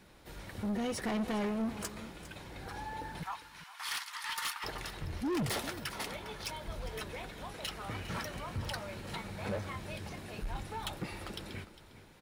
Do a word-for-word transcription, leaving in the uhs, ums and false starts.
Guys, kain tayo. Hmm.